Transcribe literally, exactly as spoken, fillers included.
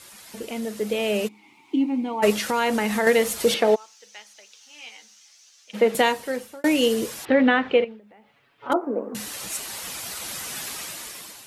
At the end of the day, even though I try my hardest to show up the best I can, if it's after three, they're not getting the best of me.